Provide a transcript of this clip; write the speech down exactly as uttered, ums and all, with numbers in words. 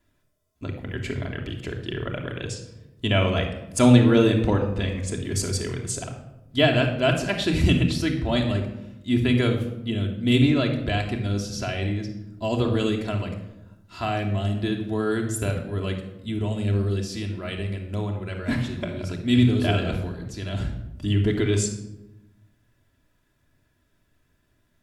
like when you're chewing on your beef jerky or whatever it is. You know, like it's only really important things that you associate with the sound. Yeah, that that's actually an interesting point. Like you think of, you know, maybe like back in those societies, all the really kind of like high-minded words that were like you would only ever really see in writing and no one would ever actually use. Like maybe those yeah. are the F words, you know? The ubiquitous